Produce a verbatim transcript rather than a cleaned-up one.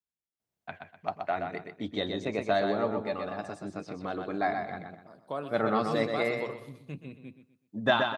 Bastante. Y que él dice que sabe bueno porque no deja esa sensación maluca en la garganta. ¿Cuál? Pero no sé qué. Da.